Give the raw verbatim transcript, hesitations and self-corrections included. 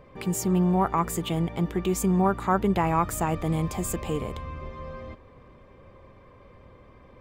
consuming more oxygen and producing more carbon dioxide than anticipated.